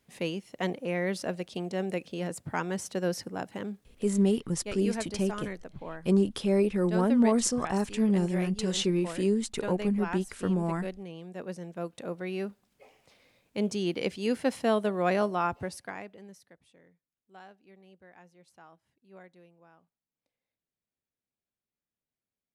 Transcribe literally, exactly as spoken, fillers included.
faith and heirs of the kingdom that he has promised to those who love him. His mate was Yet pleased to take it, and he carried her Don't one morsel after another until she refused to Don't open her beak for more. The good name that was invoked over you? Indeed, if you fulfill the royal law prescribed in the scripture, love your neighbor as yourself, you are doing well.